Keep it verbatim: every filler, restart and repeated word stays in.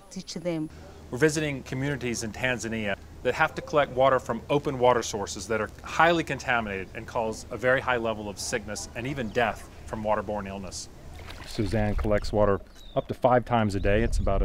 teach them. We're visiting communities in Tanzania that have to collect water from open water sources that are highly contaminated and cause a very high level of sickness and even death from waterborne illness. Suzanne collects water up to five times a day. It's about